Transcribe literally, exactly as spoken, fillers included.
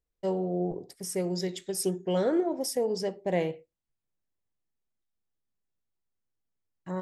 O, você usa, tipo assim, plano ou você usa pré?